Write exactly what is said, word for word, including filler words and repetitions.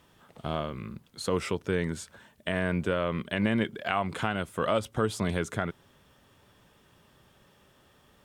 um, social things. And um, and then it, the album kind of, for us personally, has kind of